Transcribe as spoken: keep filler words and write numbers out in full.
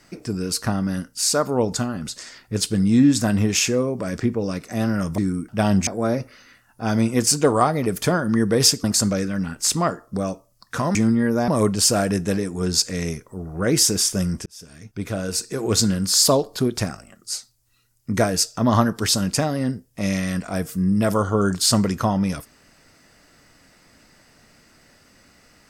to this comment several times. It's been used on his show by people like Anna to Don that way. I mean, it's a derogative term. You're basically somebody they're not smart. Well, Combs Junior that decided that it was a racist thing to say because it was an insult to Italians. Guys, I'm one hundred percent Italian, and I've never heard somebody call me a